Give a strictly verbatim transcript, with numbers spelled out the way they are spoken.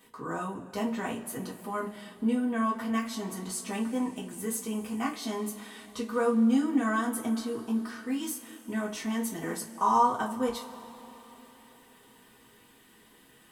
grow dendrites and to form new neural connections and to strengthen existing connections, to grow new neurons and to increase neurotransmitters, all of which